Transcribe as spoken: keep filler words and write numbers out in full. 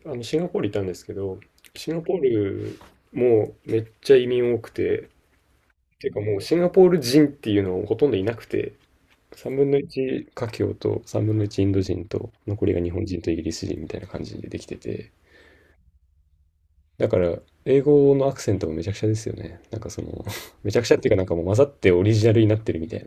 あの、シンガポールいたんですけど、シンガポールもめっちゃ移民多くて、ていうかもうシンガポール人っていうのほとんどいなくて、さんぶんのいち華僑とさんぶんのいちインド人と残りが日本人とイギリス人みたいな感じでできてて、だから英語のアクセントもめちゃくちゃですよね。なんかそのめちゃくちゃっていうかなんかもう混ざってオリジナルになってるみたい